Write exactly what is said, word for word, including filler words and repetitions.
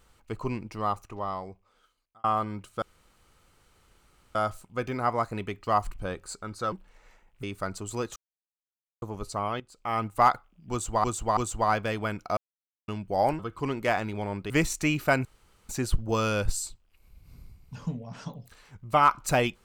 they couldn't draft well, and they, uh, they didn't have like any big draft picks, and so the defense was literally of other sides, and that was why was why was why they went oh and one. They couldn't get anyone on defense. This defense is worse. Wow. That takes